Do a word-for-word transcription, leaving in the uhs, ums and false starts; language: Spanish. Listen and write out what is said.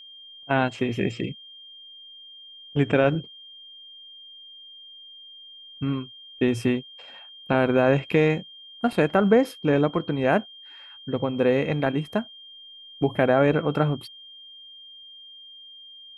Ah, sí, sí, sí. Literal. Mm, sí, sí. La verdad es que, no sé, tal vez le dé la oportunidad, lo pondré en la lista, buscaré a ver otras opciones.